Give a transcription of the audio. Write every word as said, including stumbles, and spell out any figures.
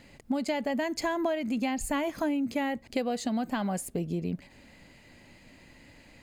مجدداً چند بار دیگر سعی خواهیم کرد که با شما تماس بگیریم.